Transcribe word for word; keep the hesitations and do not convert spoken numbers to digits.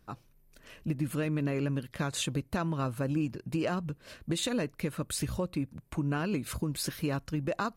לדברי מנהל המרכז שבתמרה וליד דיאב, בשל ההתקף הפסיכוטי פונה לאבחון פסיכיאטרי בעכו.